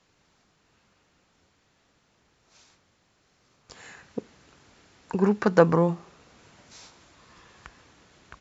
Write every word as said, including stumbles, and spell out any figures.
группа добро